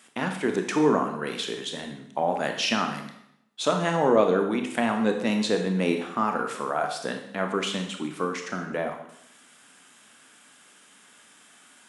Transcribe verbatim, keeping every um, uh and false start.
After the Turon races and all that shine, somehow or other we'd found that things had been made hotter for us than ever since we first turned out.